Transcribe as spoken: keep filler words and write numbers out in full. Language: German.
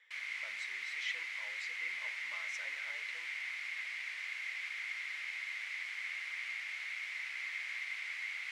Französischen außerdem auch Maßeinheiten